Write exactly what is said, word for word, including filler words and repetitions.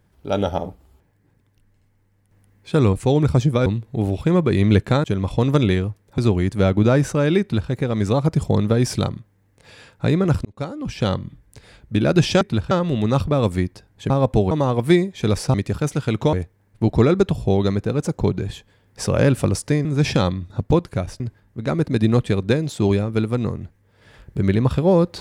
לנהר. שלום, פורום לחשיבה היום, וברוכים הבאים לכאן של מכון ון ליר, האזורית והאגודה הישראלית לחקר המזרח התיכון והאסלאם. האם אנחנו כאן או שם? בלעד השם לחם הוא מונח בערבית, שמר הפורה המערבי של הסם מתייחס לחלקו, והוא כולל בתוכו גם את ארץ הקודש. ישראל, פלסטין, זה שם, הפודקאסט, וגם את מדינות ירדן, סוריה ולבנון. במילים אחרות,